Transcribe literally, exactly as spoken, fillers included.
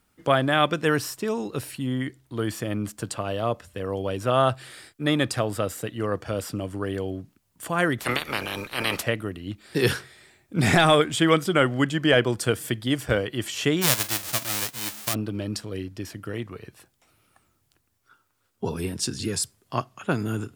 by now, but there are still a few loose ends to tie up. There always are. Nina tells us that you're a person of real fiery commitment and, and integrity. Yeah. Now, she wants to know, would you be able to forgive her if she ever did something that you fundamentally disagreed with? Well, the answer is yes. I, I don't know that